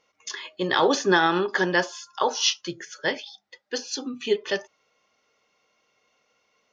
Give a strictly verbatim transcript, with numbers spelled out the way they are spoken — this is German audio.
In Ausnahmen kann das Aufstiegsrecht bis zum Viertplatzierten